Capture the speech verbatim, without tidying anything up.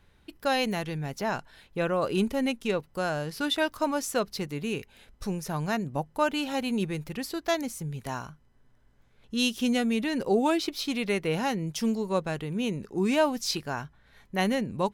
시가의 날을 맞아 여러 인터넷 기업과 소셜 커머스 업체들이 풍성한 먹거리 할인 이벤트를 쏟아냈습니다. 이 기념일은 오월 십칠일에 대한 중국어 발음인 우야오치가 나는 먹